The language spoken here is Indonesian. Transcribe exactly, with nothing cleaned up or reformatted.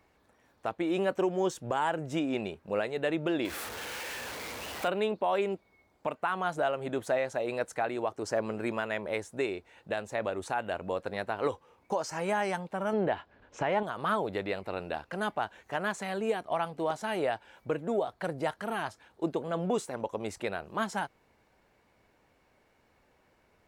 Tapi ingat rumus Barji ini, mulainya dari belief. Turning point pertama dalam hidup saya, saya ingat sekali waktu saya menerima M S D. Dan saya baru sadar bahwa ternyata, loh kok saya yang terendah? Saya nggak mau jadi yang terendah. Kenapa? Karena saya lihat orang tua saya berdua kerja keras untuk nembus tembok kemiskinan. Masa